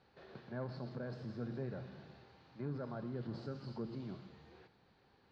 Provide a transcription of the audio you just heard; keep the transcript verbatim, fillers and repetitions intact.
Nelson Prestes de Oliveira, Nilza Maria dos Santos Godinho,